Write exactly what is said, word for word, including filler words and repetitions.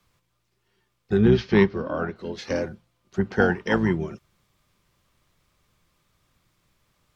The newspaper articles had prepared everyone